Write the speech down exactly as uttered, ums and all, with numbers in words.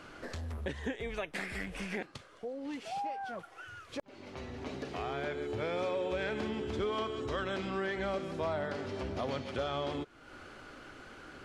It was like, holy shit, Joe. Joe. I fell into a burning ring of fire. I went down.